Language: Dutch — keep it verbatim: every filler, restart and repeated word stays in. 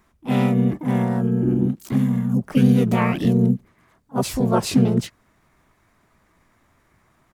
En um, uh, hoe kun je je daarin als volwassen mens